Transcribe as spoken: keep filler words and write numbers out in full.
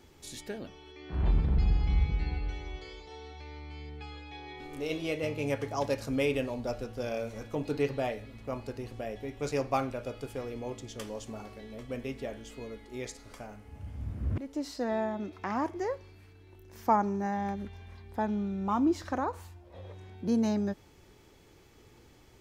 te stellen. De India-denking heb ik altijd gemeden, omdat het, uh, het komt te dichtbij. Het kwam te dichtbij. Ik was heel bang dat dat te veel emoties zou losmaken. Ik ben dit jaar dus voor het eerst gegaan. Dit is uh, aarde van, uh, van Mammy's graf. Die nemen